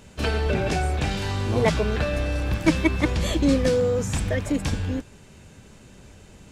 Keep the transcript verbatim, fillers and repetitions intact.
Y la comida. Y los taxis chiquitos.